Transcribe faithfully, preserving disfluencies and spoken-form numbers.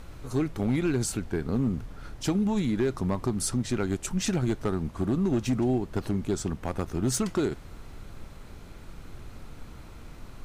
그걸 동의를 했을 때는 정부 일에 그만큼 성실하게 충실하겠다는 그런 의지로 대통령께서는 받아들였을 거예요.